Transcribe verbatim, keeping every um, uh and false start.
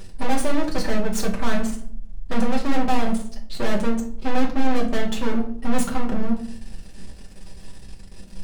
And as I looked at her with surprise, and a little embarrassed, she added, "You might mean that they're true, in his company."